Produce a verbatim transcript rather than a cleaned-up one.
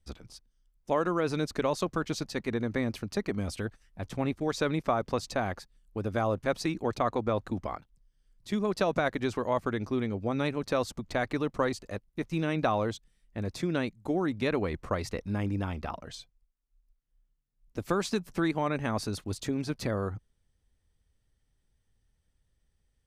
residents. Florida residents could also purchase a ticket in advance from Ticketmaster at twenty-four seventy-five plus tax with a valid Pepsi or Taco Bell coupon. Two hotel packages were offered, including a one-night hotel Spooktacular priced at fifty-nine dollars and a two-night Gory Getaway priced at ninety-nine dollars. The first of the three haunted houses was Tombs of Terror,